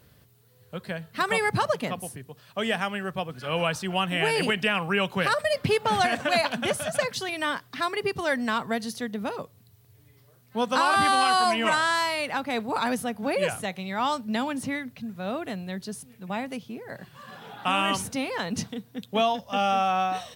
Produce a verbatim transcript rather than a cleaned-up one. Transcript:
Okay. How many Republicans? A couple people. Oh, yeah, how many Republicans? Oh, I see one hand. Wait, it went down real quick. How many people are... Wait, this is actually not... How many people are not registered to vote? Well, a lot oh, of people aren't from New York. right. Okay, well, I was like, wait yeah. a second. You're all... No one's here can vote, and they're just... Why are they here? I don't um, understand. Well, uh,